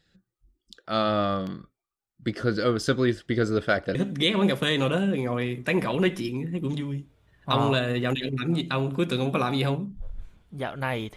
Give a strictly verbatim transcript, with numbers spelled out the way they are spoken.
Uh, because oh, simply because of the fact that Thích ghé quán cà phê nào đó ngồi tán gẫu nói chuyện thấy cũng vui. Ông Ờ, là dạo này ông làm gì? Ông cuối tuần ông có làm gì không? Dạo này